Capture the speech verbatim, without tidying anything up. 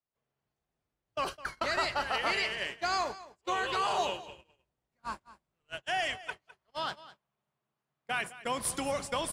Get it! Hit it! Go! Score a goal! Hey! Come on! Guys, don't store, don't